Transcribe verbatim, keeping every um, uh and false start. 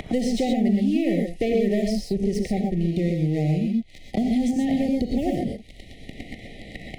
This gentleman here favored us with his company during the rain, and has not yet departed.